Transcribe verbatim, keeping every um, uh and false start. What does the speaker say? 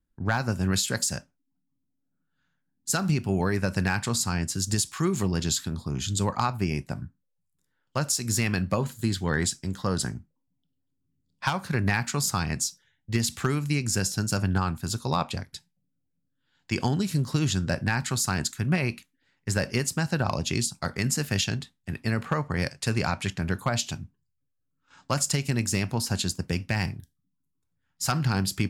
rather than restricts it. Some people worry that the natural sciences disprove religious conclusions or obviate them. Let's examine both of these worries in closing. How could a natural science disprove the existence of a non-physical object? The only conclusion that natural science could make is that its methodologies are insufficient and inappropriate to the object under question. Let's take an example such as the Big Bang. Sometimes people